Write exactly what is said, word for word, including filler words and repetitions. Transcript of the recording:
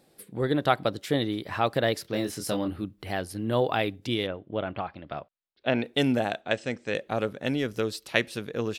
we're going to talk about the Trinity, how could I explain this to someone who has no idea what I'm talking about? And in that, I think that out of any of those types of illustrations,